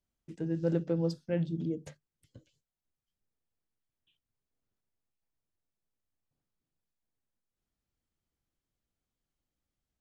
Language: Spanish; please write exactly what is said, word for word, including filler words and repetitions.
entonces no le podemos poner Julieta.